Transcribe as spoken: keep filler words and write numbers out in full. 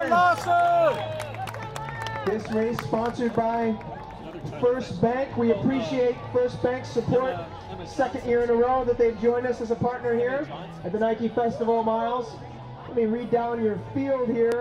This race sponsored by First Bank. We appreciate First Bank's support. Second year in a row that they've joined us as a partner here at the Nike Festival Miles. Let me read down your field here.